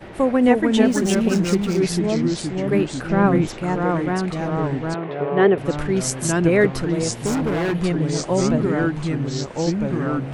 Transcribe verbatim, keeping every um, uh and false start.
For whenever, For whenever Jesus came to Jerusalem, Jerusalem great crowds gathered around him. None of the priests dared to lay a finger on him in the open.